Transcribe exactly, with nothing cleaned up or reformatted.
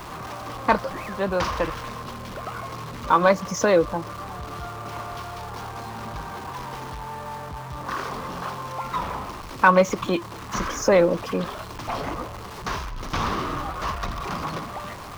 Cara, tô... meu Deus, pera. Ah, mas aqui sou eu, tá? Ah, mas esse aqui... Esse aqui sou eu, aqui.